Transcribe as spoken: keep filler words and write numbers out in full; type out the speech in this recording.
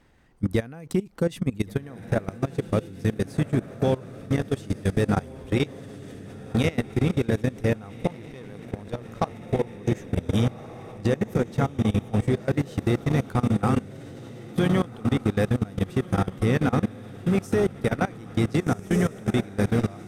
Janaki Kashmiki Tunyo Talanga Chapatu Zimbe Situ Pol Niato Shitebe Na Yuri Yen Tringi Lezentena Pongpeve Konjal Kat Pol Mushmi Jennifer Chami Konshu Adi Shidetine Kangnang Tunyo Tumbiki Leduna Yamshita Tena Mixe Janaki Gejina Tunyo Tumbiki Leduna